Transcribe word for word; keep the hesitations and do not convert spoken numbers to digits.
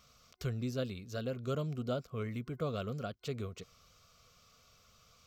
थंडी जाली जाल्यार गरम दुदांत हळदी पिठो घालून रातचें घेवचें.